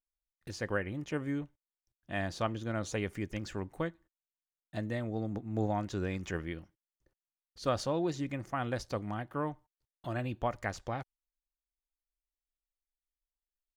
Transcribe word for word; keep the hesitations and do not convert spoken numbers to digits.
it's a great interview. And so I'm just going to say a few things real quick, and then we'll move on to the interview. So as always, you can find Let's Talk Micro on any podcast platform.